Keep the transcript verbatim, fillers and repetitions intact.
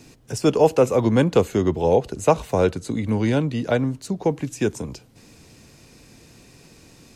Es wird oft als Argument dafür gebraucht, Sachverhalte zu ignorieren, die einem zu kompliziert sind.